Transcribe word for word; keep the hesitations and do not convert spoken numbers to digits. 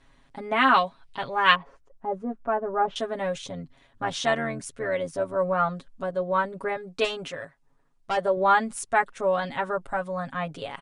And now, at last, as if by the rush of an ocean, my shuddering spirit is overwhelmed by the one grim danger, by the one spectral and ever-prevalent idea.